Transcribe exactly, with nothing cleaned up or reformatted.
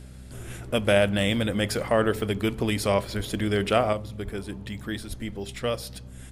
a bad name, and it makes it harder for the good police officers to do their jobs because it decreases people's trust